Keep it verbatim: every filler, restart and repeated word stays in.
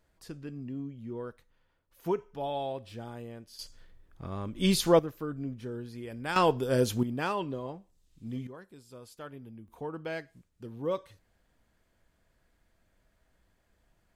to the New York Football Giants, um, East Rutherford, New Jersey. And now, as we now know, New York is uh, starting a new quarterback, the Rook.